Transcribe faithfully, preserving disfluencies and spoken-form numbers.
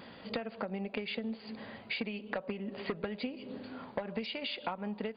minister of communications Shri Kapil Sibal जी और विशेष आमंत्रित